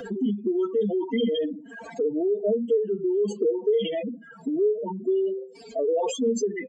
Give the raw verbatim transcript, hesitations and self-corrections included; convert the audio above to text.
प्रति कुव्वतें होती हैं तो वो उनके जो दोस्त होते हैं वो उनको रोशनी से